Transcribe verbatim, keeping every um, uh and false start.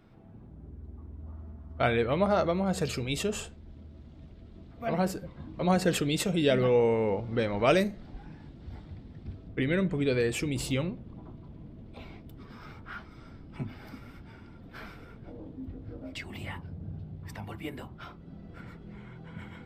Vale, vamos a, vamos a ser sumisos. Vale. Vamos, a ser, vamos a ser sumisos y ya lo vemos, ¿vale? Primero un poquito de sumisión. Julia, están volviendo.